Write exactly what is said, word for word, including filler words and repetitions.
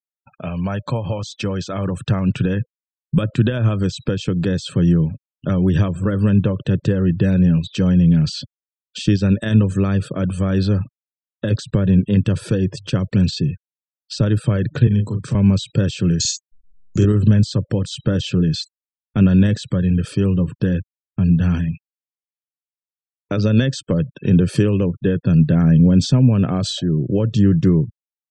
Uh, my co-host Joe is out of town today, but today I have a special guest for you. Uh, we have Reverend Doctor Terry Daniels joining us. She's an end-of-life advisor, expert in interfaith chaplaincy, certified clinical trauma specialist, bereavement support specialist, and an expert in the field of death and dying. As an expert in the field of death and dying, when someone asks you, what do you do?